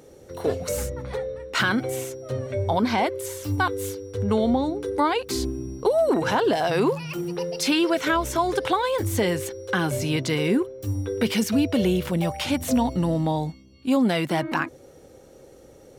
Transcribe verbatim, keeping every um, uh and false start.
course. Pants, on heads, that's normal, right? Ooh, hello. Tea with household appliances, as you do. Because we believe when your kid's not normal, you'll know their back